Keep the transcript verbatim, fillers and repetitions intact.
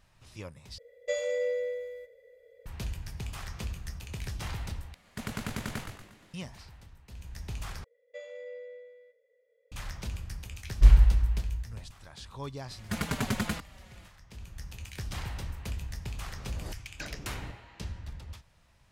Nuestras joyas.